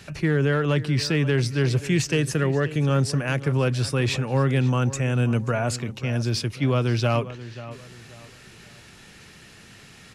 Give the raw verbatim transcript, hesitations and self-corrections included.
here. There, like you say, there's there's a few states that are working on some active legislation: Oregon, Montana, Nebraska, Kansas, a few others out.